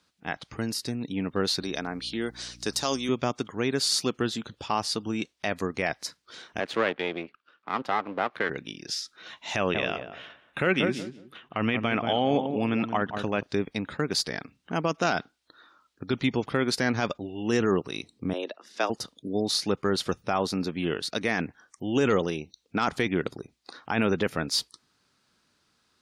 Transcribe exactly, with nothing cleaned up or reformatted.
at Princeton University, and I'm here to tell you about the greatest slippers you could possibly ever get. That's right, baby. I'm talking about Krugies. Hell yeah. Hell yeah. Krugies, Krugies are made are by an all-woman art, art collective in Kyrgyzstan. How about that? The good people of Kyrgyzstan have literally made felt wool slippers for thousands of years. Again, literally, not figuratively. I know the difference.